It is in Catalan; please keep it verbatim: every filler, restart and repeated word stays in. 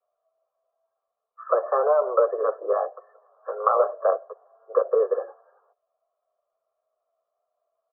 Façana amb esgrafiats, en mal estat, de pedra.